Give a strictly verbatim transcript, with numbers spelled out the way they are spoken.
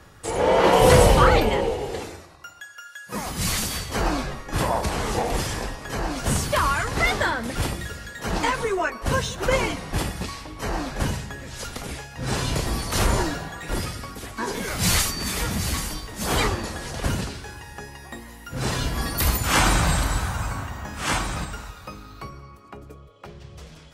Everyone, push mid!